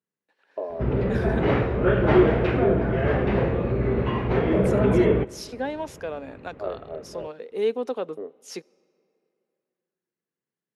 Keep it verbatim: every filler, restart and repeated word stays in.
全然違いますからね。なんか、はいはいはい。その英語とかとうん。ち